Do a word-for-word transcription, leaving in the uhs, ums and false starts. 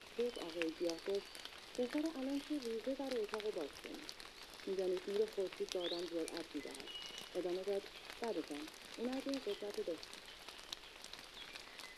گفت آقای گیاه گفت بهتره الان که روزه در اتاق باز کنیم. میدانست نور خورشید به آدم جرأت میدهد. ادامه داد بعدشم اون از این قدرت داشت.